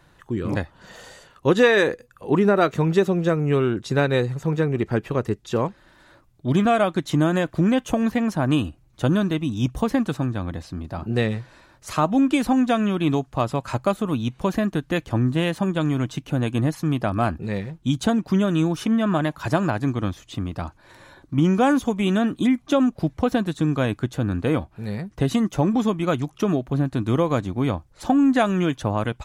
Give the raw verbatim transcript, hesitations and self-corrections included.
고요. 네. 어제 우리나라 경제 성장률 지난해 성장률이 발표가 됐죠. 우리나라 그 지난해 국내 총생산이 전년 대비 이 퍼센트 성장을 했습니다. 네. 사 분기 성장률이 높아서 가까스로 이 퍼센트대 경제 성장률을 지켜내긴 했습니다만 네. 이천구 년 이후 십 년 만에 가장 낮은 그런 수치입니다. 민간 소비는 일 점 구 퍼센트 증가에 그쳤는데요. 네. 대신 정부 소비가 육 점 오 퍼센트 늘어가지고요. 성장률 저하를